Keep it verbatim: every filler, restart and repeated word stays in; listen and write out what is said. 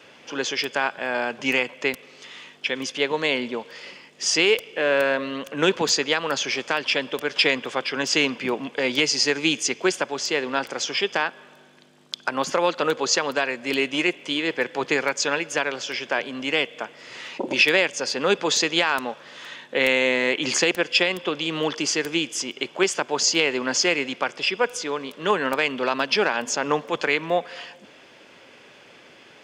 sulle società eh, dirette. Cioè, mi spiego meglio. Se ehm, noi possediamo una società al cento per cento, faccio un esempio, eh, Iesi Servizi, e questa possiede un'altra società, a nostra volta noi possiamo dare delle direttive per poter razionalizzare la società indiretta. Viceversa, se noi possediamo eh, il sei per cento di multiservizi e questa possiede una serie di partecipazioni, noi non avendo la maggioranza non potremmo